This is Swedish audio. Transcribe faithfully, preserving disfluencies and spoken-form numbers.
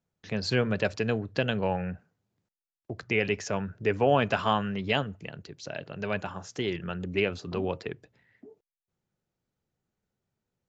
rummet efter noten en gång. Och det liksom, det var inte han egentligen typ så här, utan det var inte hans stil, men det blev så då typ.